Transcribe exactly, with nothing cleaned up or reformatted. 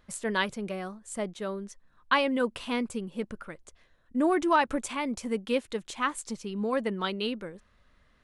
Mister Nightingale, said Jones, I am no canting hypocrite, nor do I pretend to the gift of chastity more than my neighbours.